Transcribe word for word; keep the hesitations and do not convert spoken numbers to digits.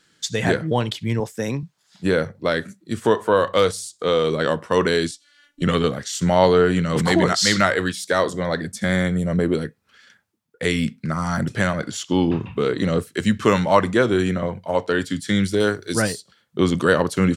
So they had yeah. one communal thing. Yeah, like for for us, uh, like our pro days, you know, they're like smaller. You know, of maybe course. not maybe not every scout is going to like attend. You know, maybe like eight, nine, depending on like the school. But you know, if, if you put them all together, you know, all thirty-two teams there, it's, right. it was a great opportunity